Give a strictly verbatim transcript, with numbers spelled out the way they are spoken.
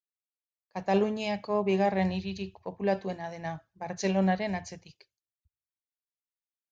Kataluniako bigarren hiririk populatuena dena, Bartzelonaren atzetik.